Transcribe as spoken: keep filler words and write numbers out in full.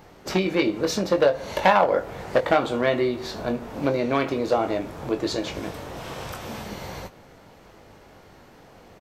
T V. Listen to the power that comes when Randy's, when the anointing is on him with this instrument.